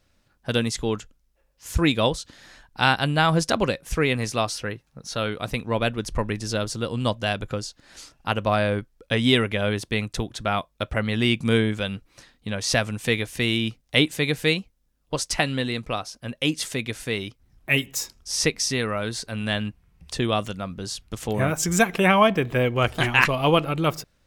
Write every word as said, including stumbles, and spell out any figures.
had only scored three goals, uh, and now has doubled it, three in his last three. So I think Rob Edwards probably deserves a little nod there, because Adebayo a year ago is being talked about a Premier League move and, you know, seven-figure fee, eight-figure fee. What's ten million plus? An eight-figure fee. Eight. Six zeros and then two other numbers before. Yeah, that's exactly how I did the working out as well. I would, I'd love to.